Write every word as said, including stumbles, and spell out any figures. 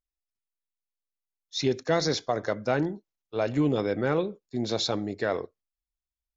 Si et cases per Cap d'Any, la lluna de mel fins a Sant Miquel.